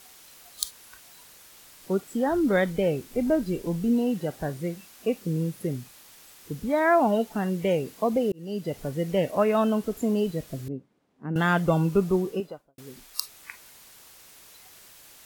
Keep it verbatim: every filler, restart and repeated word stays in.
Otiambra day ebeje obi na ejapaze efi nsem. Obiara won ho kwan day obeye na ejapaze day oyo no nkote na ejapaze ana adom dodo ejapaze.